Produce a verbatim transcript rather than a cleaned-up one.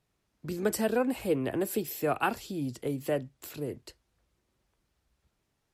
Bydd materion hyn yn effeithio ar hyd ei ddedfryd.